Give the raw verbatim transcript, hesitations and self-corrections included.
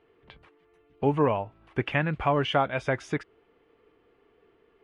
Overall, the Canon PowerShot S X six